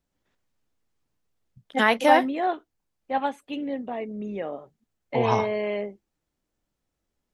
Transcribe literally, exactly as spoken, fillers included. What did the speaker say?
Bei Heike? mir, ja, was ging denn bei mir? Oha. Äh,